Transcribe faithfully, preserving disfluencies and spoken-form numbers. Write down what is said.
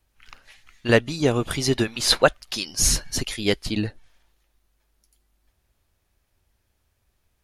La bille à repriser de Miss Watkins! s'écria-t-il.